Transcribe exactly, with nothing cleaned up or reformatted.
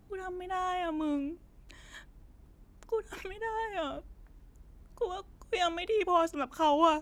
กูทำไม่ได้อะมึงกูทำไม่ได้อะกูว่ากูยังไม่ดีพอสำหรับเขาอะ